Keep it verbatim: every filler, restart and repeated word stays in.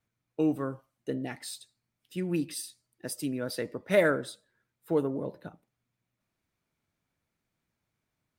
over the next few weeks as Team U S A prepares for the World Cup.